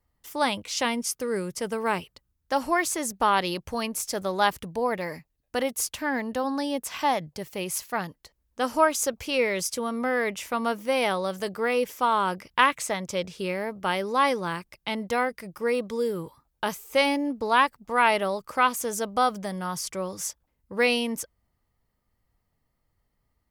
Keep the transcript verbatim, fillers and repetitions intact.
Flank shines through to the right. The horse's body points to the left border, but it's turned only its head to face front. The horse appears to emerge from a veil of the gray fog, accented here by lilac and dark gray-blue. A thin black bridle crosses above the nostrils, reins